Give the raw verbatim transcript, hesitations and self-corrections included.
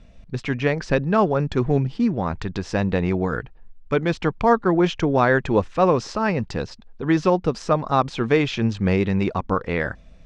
Mister Jenks had no one to whom he wanted to send any word, but Mister Parker wished to wire to a fellow scientist the result of some observations made in the upper air.